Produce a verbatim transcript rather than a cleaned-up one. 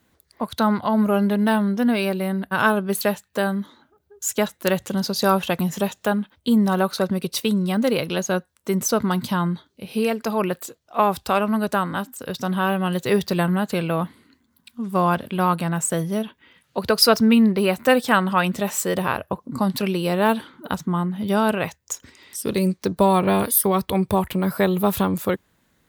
Och de områden du nämnde nu, Elin, arbetsrätten, skatterätten och socialförsäkringsrätten innehåller också väldigt mycket tvingande regler, så att det är inte så att man kan helt och hållet avtala om något annat, utan här är man lite utelämnad till då vad lagarna säger. Och det är också så att myndigheter kan ha intresse i det här och kontrollerar att man gör rätt. Så det är inte bara så att om parterna själva framför